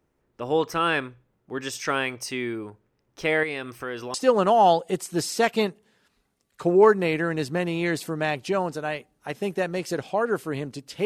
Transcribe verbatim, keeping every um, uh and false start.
The whole time, we're just trying to carry him for as long. Still in all, it's the second coordinator in as many years for Mac Jones, and I, I think that makes it harder for him to take